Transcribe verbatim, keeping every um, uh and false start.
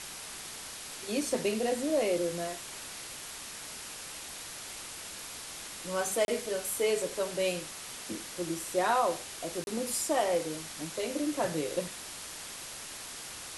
Isso é bem brasileiro, né? Numa série francesa também, policial, é tudo muito sério, não tem brincadeira.